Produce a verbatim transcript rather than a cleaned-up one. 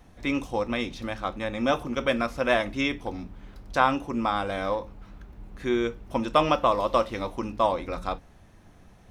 acting coach มาอีกใช่ไหมครับเนี่ยในเมื่อคุณก็เป็นนักแสดงที่ผมจ้างคุณมาแล้วคือผมจะต้องมาต่อล้อต่อเถียงกับคุณต่ออีกเหรอครับ